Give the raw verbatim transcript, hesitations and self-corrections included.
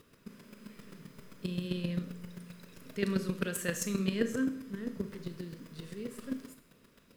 E temos um processo em mesa, né, com pedido de vista.